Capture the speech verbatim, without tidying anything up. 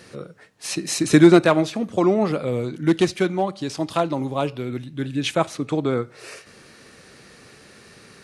Ces deux interventions prolongent euh, le questionnement qui est central dans l'ouvrage d'Olivier Schwartz autour de